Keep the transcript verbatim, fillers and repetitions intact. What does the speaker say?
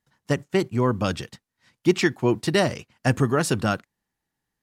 that fit your budget. Get your quote today at Progressive dot com.